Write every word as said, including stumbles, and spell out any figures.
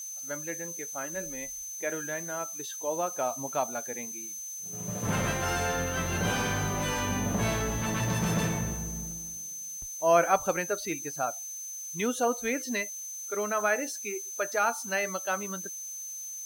Wimbledon के final में Carolina Pliskova का मुकाबला करेंगी। और अब खबरें तफसील के साथ। न्यू साउथ वेल्स ने कोरोना वायरस के पचास नए मकामी